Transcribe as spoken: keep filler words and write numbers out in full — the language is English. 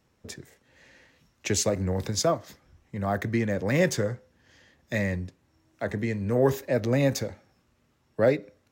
just like North and South. You know, I could be in Atlanta and I could be in North Atlanta, right?